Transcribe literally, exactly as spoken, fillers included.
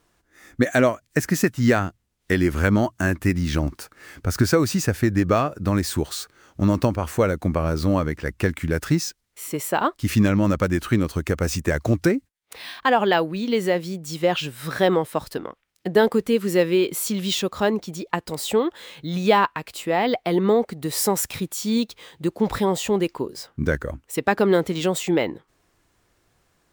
Mais alors, est-ce que cette I A, elle est vraiment intelligente? Parce que ça aussi, ça fait débat dans les sources. On entend parfois la comparaison avec la calculatrice. C'est ça. Qui finalement n'a pas détruit notre capacité à compter. Alors là, oui, les avis divergent vraiment fortement. D'un côté, vous avez Sylvie Chokron qui dit « Attention, l'I A actuelle, elle manque de sens critique, de compréhension des causes. » D'accord. C'est pas comme l'intelligence humaine.